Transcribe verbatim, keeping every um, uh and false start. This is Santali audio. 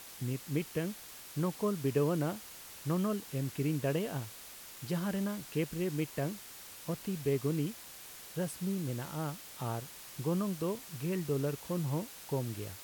ᱢᱤᱫ ᱢᱤᱫᱴᱟᱝ ᱱᱚᱠᱚᱞ ᱵᱤᱰᱟᱹᱣᱟᱱᱟᱜ ᱱᱚᱱᱚᱞ ᱮᱢ ᱠᱤᱨᱤᱧ ᱫᱟᱲᱮᱭᱟᱜᱼᱟ ᱡᱟᱦᱟᱸ ᱨᱮᱱᱟᱜ ᱠᱮᱯ ᱨᱮ ᱢᱤᱫᱴᱟᱝ ᱚᱛᱤᱵᱮᱜᱩᱱᱤ ᱨᱚᱥᱢᱤ ᱢᱮᱱᱟᱜᱼᱟ ᱟᱨ ᱜᱚᱱᱚᱝ ᱫᱚ ᱜᱮᱞ ᱰᱚᱞᱟᱨ ᱠᱷᱚᱱ ᱦᱚᱸ ᱠᱚᱢ ᱜᱮᱭᱟ ᱾